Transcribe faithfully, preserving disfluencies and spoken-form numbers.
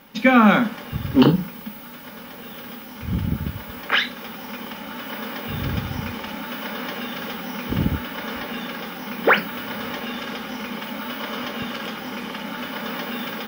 Scar. Mm-hmm.